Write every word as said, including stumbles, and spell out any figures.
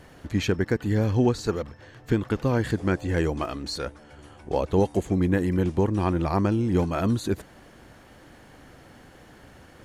في شبكتها هو السبب في انقطاع خدماتها يوم أمس. وتوقف ميناء ميلبورن عن العمل يوم أمس